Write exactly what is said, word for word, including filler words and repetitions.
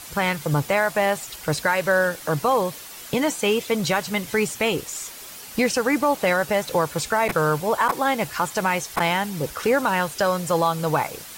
Plan from a therapist, prescriber, or both in a safe and judgment-free space. Your Cerebral therapist or prescriber will outline a customized plan with clear milestones along the way,